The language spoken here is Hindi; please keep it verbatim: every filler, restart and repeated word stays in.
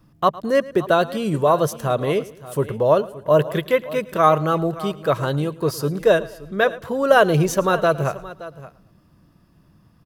अपने पिता की युवावस्था में फ़ुटबॉल और क्रिकेट के कारनामों की कहानियों को सुनकर मैं फूला नहीं समाता था।